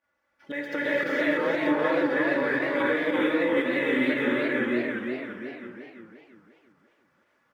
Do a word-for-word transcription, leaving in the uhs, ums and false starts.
La historia